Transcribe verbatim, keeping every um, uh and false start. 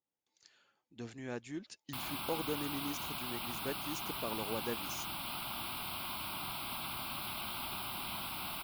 Devenu adulte, il fut ordonné ministre d'une église baptiste par le roi Davis.